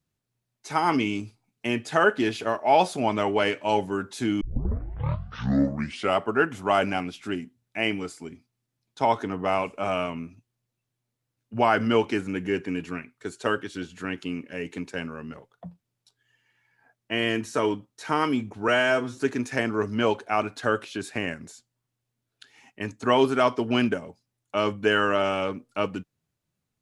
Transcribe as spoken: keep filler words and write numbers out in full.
Tommy and Turkish are also on their way over to jewelry shop, or they're just riding down the street aimlessly, talking about um, why milk isn't a good thing to drink, because Turkish is drinking a container of milk. And so Tommy grabs the container of milk out of Turkish's hands and throws it out the window of their uh, of the